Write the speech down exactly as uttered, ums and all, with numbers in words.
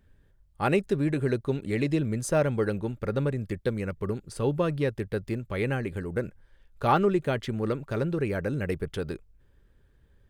அனைத்து வீடுகளுக்கும் எளிதில் மின்சாரம் வழங்கும் பிரதமரின் திட்டம் எனப்படும் சௌபாக்யா திட்டத்தின் பயனாளிகளுடன் காணொலி காட்சி மூலம் கலந்துரையாடல் நடைபெற்றது.